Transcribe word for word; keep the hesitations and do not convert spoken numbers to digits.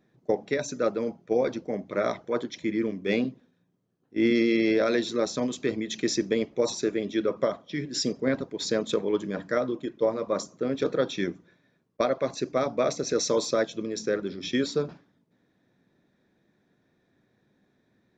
Qualquer cidadão pode comprar, pode adquirir um bem, e a legislação nos permite que esse bem possa ser vendido a partir de cinquenta por cento do seu valor de mercado, o que torna bastante atrativo. Para participar, basta acessar o site do Ministério da Justiça,